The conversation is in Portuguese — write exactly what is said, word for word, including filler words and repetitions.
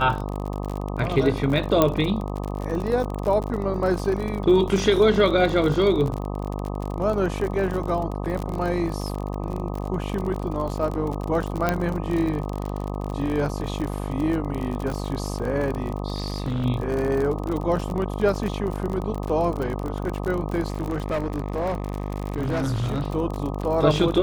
Ah, aquele ah, filme é top, hein? Ele é top, mano, mas ele... Tu, tu chegou a jogar já o jogo? Mano, eu cheguei a jogar um tempo, mas não curti muito não, sabe? Eu gosto mais mesmo de, de assistir filme, de assistir série. Sim. É, eu, eu gosto muito de assistir o filme do Thor, velho. Por isso que eu te perguntei se tu gostava do Thor, que eu já assisti uhum. todos, o Thor... Tu assistiu